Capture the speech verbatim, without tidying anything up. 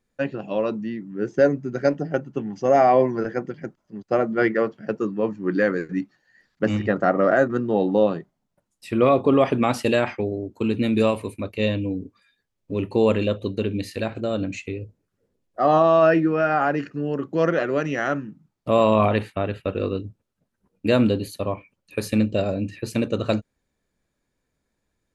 فاكر الحوارات دي. بس انا انت دخلت في حته المصارعه، اول ما دخلت في حته المصارعه دماغي جابت في حته بابجي واللعبه دي. بس مم. كانت على الروقان منه والله. مش اللي هو كل واحد معاه سلاح وكل اتنين بيقفوا في مكان و... والكور اللي هي بتضرب من السلاح ده، ولا مش هي؟ اه ايوه، عليك نور، كور الالوان يا عم. اه، عارف عارف الرياضة دي جامدة دي الصراحة. تحس ان انت انت تحس ان انت دخلت